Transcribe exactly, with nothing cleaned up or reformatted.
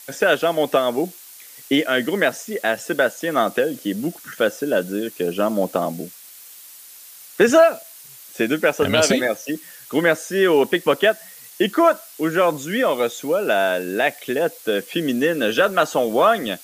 Merci à Jean Montembeault. Et un gros merci à Sébastien Nantel, qui est beaucoup plus facile à dire que Jean Montembeault. C'est ça! Ces deux personnes-là à remercier. Gros merci au Pickpocket. Écoute, aujourd'hui, on reçoit la l'athlète féminine Jade Masson-Wang.